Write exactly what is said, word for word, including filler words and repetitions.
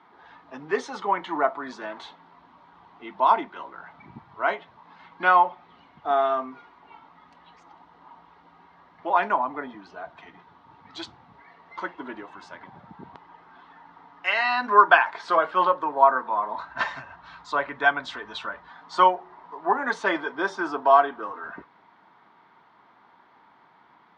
And this is going to represent a bodybuilder, right? Now, um, well, I know I'm going to use that, Katie. Just click the video for a second. And we're back. So I filled up the water bottle so I could demonstrate this right. So we're going to say that this is a bodybuilder.